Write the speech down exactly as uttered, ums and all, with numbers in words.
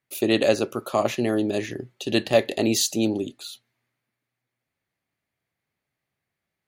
fitted as a precautionary measure to detect any steam leaks.